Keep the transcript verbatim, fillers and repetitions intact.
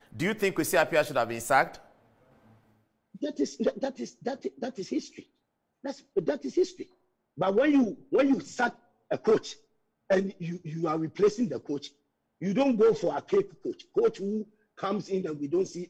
Do you think Kwesi Appiah should have been sacked? That is that, that is that that is history. That's that is history. But when you when you sack a coach and you, you are replacing the coach, you don't go for a cake coach, coach who comes in and we don't see